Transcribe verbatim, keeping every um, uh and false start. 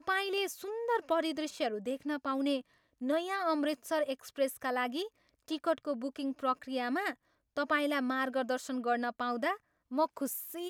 तपाईँले सुन्दर परिदृश्यहरू देख्न पाउने नयाँ अमृतसर एक्सप्रेसका लागि टिकटको बुकिङ प्रक्रियामा तपाईँलाई मार्गदर्शन गर्न पाउँदा म खुसी